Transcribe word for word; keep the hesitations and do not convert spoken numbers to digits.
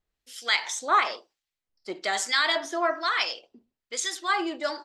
reflects light. So it does not absorb light. This is why you don't